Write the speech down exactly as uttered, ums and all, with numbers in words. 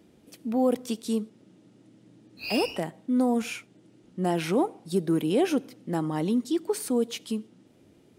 бортики. Это нож. Ножом еду режут на маленькие кусочки.